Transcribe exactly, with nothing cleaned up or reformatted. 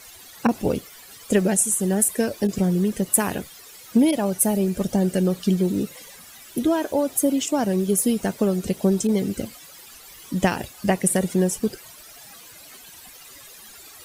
Apoi, trebuia să se nască într-o anumită țară. Nu era o țară importantă în ochii lumii, doar o țărișoară înghesuită acolo între continente. Dar, dacă s-ar fi născut